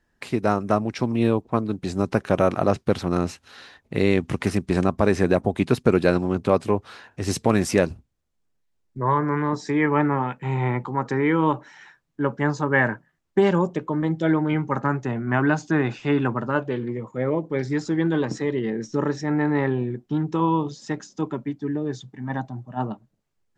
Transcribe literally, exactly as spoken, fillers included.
que da, da mucho miedo cuando empiezan a atacar a, a las personas, eh, porque se empiezan a aparecer de a poquitos, pero ya de un momento a otro es exponencial. No, no, no, sí, bueno, eh, como te digo, lo pienso ver, pero te comento algo muy importante. Me hablaste de Halo, ¿verdad? Del videojuego. Pues yo estoy viendo la serie, estoy recién en el quinto, sexto capítulo de su primera temporada.